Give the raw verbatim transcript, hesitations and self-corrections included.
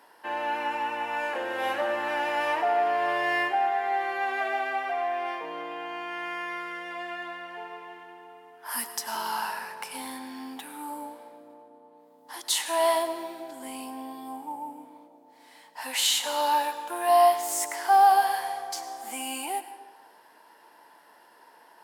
A darkened room, a trembling womb, her sharp breast cut the